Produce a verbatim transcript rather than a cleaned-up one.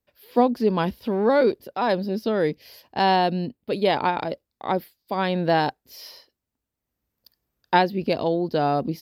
frogs in my throat. I'm so sorry. Um, but yeah, I, I, I find that as we get older, we